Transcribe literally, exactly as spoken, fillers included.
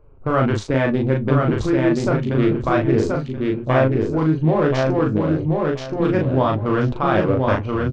Her understanding had been completely subjugated by his, and what is more extraordinary, he had won her entire affection.